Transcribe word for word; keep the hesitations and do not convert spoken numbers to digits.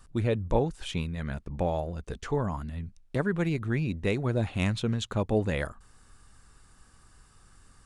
We had both seen them at the ball at the Turon, and everybody agreed they were the handsomest couple there.